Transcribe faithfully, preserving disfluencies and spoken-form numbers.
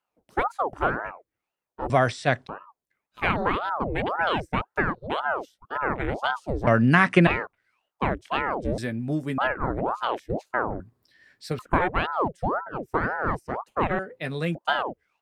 principle of our sector. Are knocking out our challenges and moving their organizations forward. Subscribe to Twitter and LinkedIn